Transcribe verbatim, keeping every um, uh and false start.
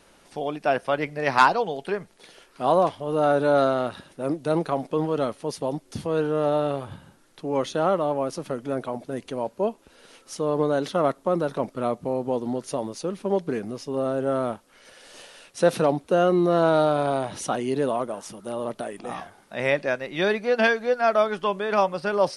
få litt erfaring nede her og nå, Trym. Ja da, og det er den, den kampen hvor Raufoss vant for uh, to år siden her, da var selvfølgelig den kampen jeg ikke var på. Så, men ellers har jeg vært på en del kamper her på både mot Sandnes Ulf og mot Bryne, så det er uh, ser frem til en uh, seier i dag, altså. Det hadde vært deilig. Ja, jeg er helt enig. Jørgen Haugen er dagens dommer, har med seg Lasse